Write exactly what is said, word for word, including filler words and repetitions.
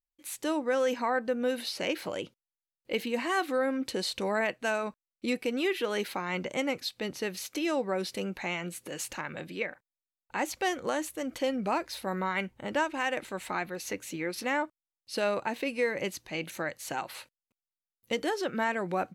it's still really hard to move safely. If you have room to store it, though, you can usually find inexpensive steel roasting pans this time of year. I spent less than ten bucks for mine, and I've had it for five or six years now, so I figure it's paid for itself. It doesn't matter what